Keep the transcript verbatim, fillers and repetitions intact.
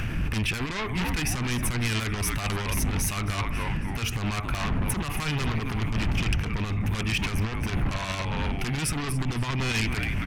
pięć euro i w tej samej cenie Lego Star Wars Saga też na Maca. Cena fajna, no bo to wychodzi troszeczkę ponad dwadzieścia złotych, a te gry są rozbudowane i tak